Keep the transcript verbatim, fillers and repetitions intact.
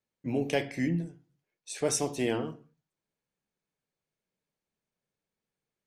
Montcacune, soixante et un,